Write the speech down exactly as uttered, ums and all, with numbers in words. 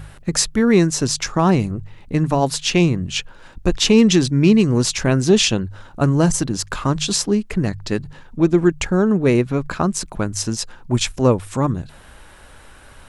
Experience as trying involves change, but change is meaningless transition unless it is consciously connected with the return wave of consequences which flow from it.